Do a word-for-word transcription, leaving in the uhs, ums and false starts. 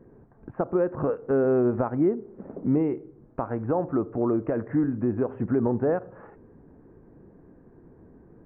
Ça peut être euh, varié, mais par exemple pour le calcul des heures supplémentaires,